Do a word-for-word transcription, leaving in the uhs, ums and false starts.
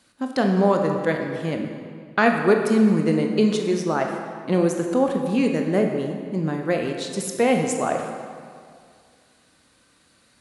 I've done more than threaten him. I've whipped him within an inch of his life, and it was the thought of you that led me, in my rage, to spare his life.